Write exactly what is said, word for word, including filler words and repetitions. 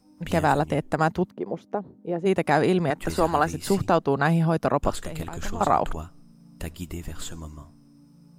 keväällä teettämää tutkimusta. Ja siitä käy ilmi, että suomalaiset suhtautuu näihin hoitorobotteihin aika varauksella.